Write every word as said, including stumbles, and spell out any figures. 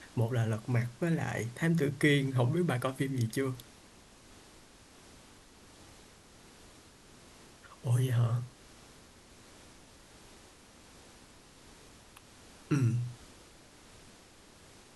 Một là Lật Mặt với lại Thám Tử Kiên. Không biết bà coi phim gì chưa? Ồ vậy hả? Ừ.